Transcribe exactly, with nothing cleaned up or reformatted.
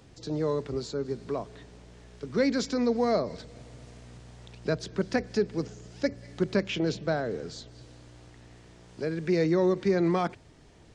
In Europe and the Soviet bloc, the greatest in the world, let's protect it with thick protectionist barriers. Let it be a European market.